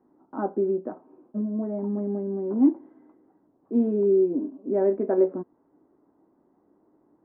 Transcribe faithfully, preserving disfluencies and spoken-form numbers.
a pibita. Me huele muy, muy, muy bien. Y, y a ver qué tal le funciona.